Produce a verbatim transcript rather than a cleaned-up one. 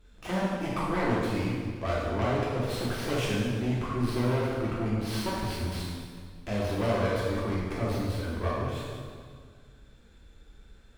Can equality by the right of succession be preserved between citizens as well as between cousins and brothers?